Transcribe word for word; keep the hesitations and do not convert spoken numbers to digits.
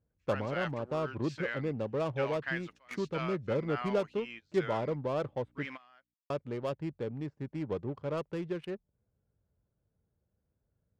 તમારા માતા વૃદ્ધ અને નબળા હોવાથી શું તમને ડર નથી લાગતો કે વારંવાર હોસ્પિટલ લેવાથી તેમની સ્થિતિ વધુ ખરાબ થઈ જશે?